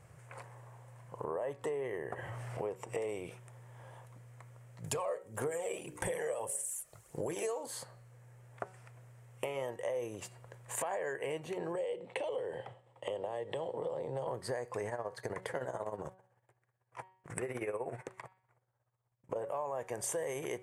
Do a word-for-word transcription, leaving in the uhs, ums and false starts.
right there with a dark gray pair of wheels and a fire engine red color. And I don't really know exactly how it's going to turn out on the video, but all I can say, it